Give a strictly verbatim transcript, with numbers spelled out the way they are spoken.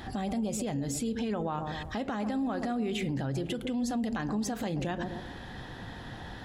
拜登嘅私人律師披露話，喺拜登外交與全球接觸中心嘅辦公室發現咗一